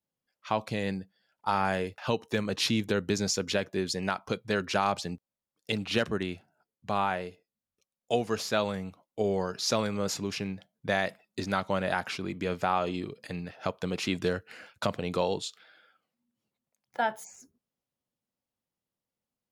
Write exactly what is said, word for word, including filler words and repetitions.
How can I help them achieve their business objectives and not put their jobs in, in jeopardy by overselling or selling them a solution that is not going to actually be of value and help them achieve their company goals? That's